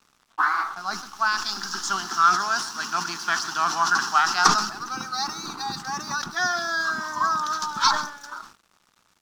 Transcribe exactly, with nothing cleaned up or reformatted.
I like the quacking because it's so incongruous. Like, nobody expects the dog walker to quack at them. Everybody ready? You guys ready? Okay!